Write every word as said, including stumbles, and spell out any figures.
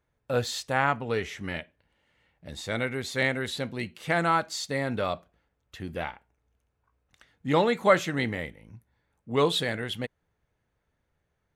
establishment. And Senator Sanders simply cannot stand up to that. The only question remaining, will Sanders make